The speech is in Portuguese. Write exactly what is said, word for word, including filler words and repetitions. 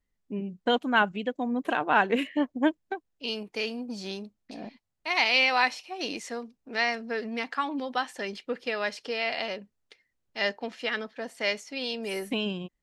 Hum, Tanto na vida como no trabalho. Entendi. É. É, eu acho que é isso, né, v me acalmou bastante, porque eu acho que é é é confiar no processo e ir mesmo. Sim.